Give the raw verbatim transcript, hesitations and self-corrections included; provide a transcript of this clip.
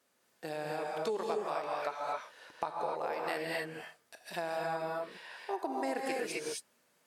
ö, turvapaikka, pakolainen. Ö, onko merkitystä